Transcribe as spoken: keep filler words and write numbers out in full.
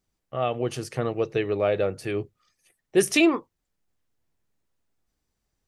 uh, which is kind of what they relied on too. This team,